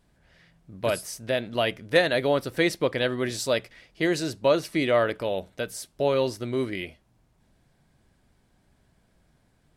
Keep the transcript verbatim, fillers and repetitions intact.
But it's... then, like, then I go onto Facebook and everybody's just like, here's this BuzzFeed article that spoils the movie.